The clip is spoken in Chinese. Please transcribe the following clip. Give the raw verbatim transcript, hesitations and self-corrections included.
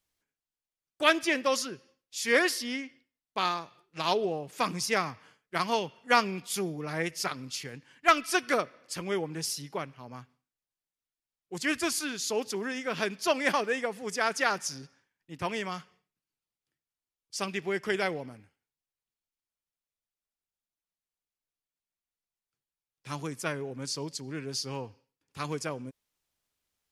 关键都是学习把老我放下，然后让主来掌权，让这个成为我们的习惯，好吗？我觉得这是守主日一个很重要的一个附加价值，你同意吗？上帝不会亏待我们，他会在我们守主日的时候，他会在我们